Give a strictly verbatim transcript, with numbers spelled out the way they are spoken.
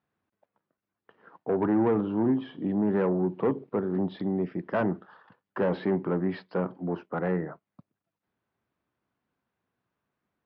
Obriu els ulls i mireu-ho tot per insignificant que a simple vista vos parega.